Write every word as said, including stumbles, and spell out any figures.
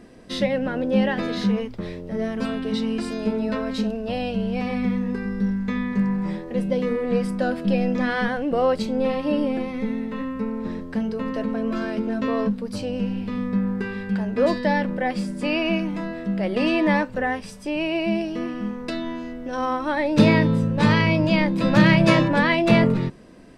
Мама не разрешит, на дороге жизни не очень не. Раздаю листовки на обочине. Кондуктор поймает на полпути. Кондуктор, прости, Галина, прости. Но нет, монет, монет, монет.